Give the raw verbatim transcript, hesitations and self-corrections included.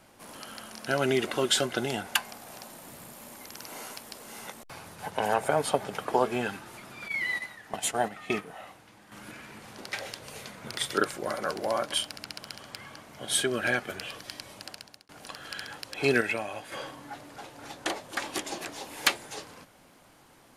Now I need to plug something in. I found something to plug in my ceramic heater. It's three or four hundred watts. Let's see what happens. Heater's off.